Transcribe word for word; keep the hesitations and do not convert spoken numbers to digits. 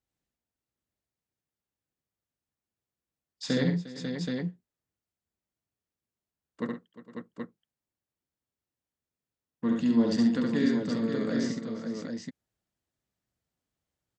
Sí, sí, sí. Por, por, por, por- porque igual siento que todo, ahí sí, todo, ahí sí.